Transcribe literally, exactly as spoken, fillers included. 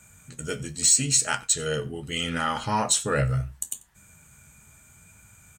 that the deceased actor will be in our hearts forever.